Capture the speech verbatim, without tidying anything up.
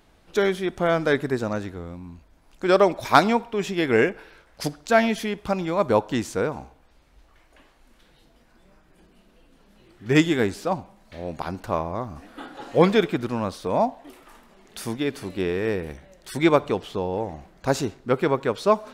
국장이 수입해야 한다 이렇게 되잖아 지금. 그 여러분 광역도시계획을 국장이 수입하는 경우가 몇 개 있어요? 네 개가 있어? 어, 많다. 언제 이렇게 늘어났어? 두 개, 두 개. 두 개밖에 없어. 다시 몇 개밖에 없어?